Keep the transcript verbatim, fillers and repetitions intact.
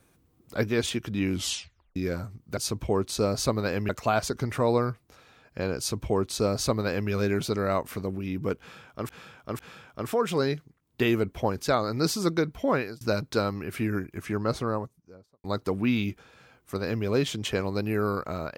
I guess you could use yeah that supports uh, some of the emu- classic controller, and it supports uh, some of the emulators that are out for the Wii. But un- un- unfortunately, David points out, and this is a good point, is that um, if you're if you're messing around with uh, something like the Wii for the emulation channel, then you're uh,